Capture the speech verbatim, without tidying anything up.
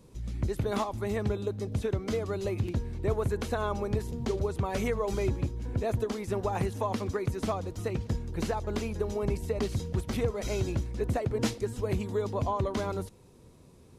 It's been hard for him to look into the mirror lately. There was a time when this was my hero, maybe. That's the reason why his fall from grace is hard to take. Cause I believed him when he said it was pure, ain't he? The type of nigga swear he real, but all around us